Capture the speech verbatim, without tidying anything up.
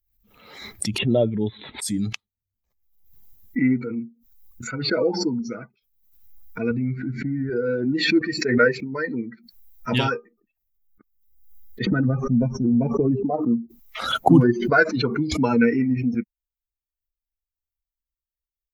Die Kinder großziehen. Eben. Das habe ich ja auch so gesagt. Allerdings ist sie äh, nicht wirklich der gleichen Meinung. Aber ja. Ich meine, was, was, was soll ich machen? Gut. Aber ich weiß nicht, ob du es mal in einer ähnlichen Situation